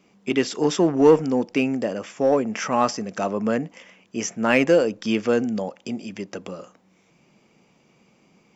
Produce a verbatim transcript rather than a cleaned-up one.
It is also worth noting that a fall in trust in the government is neither a given nor inevitable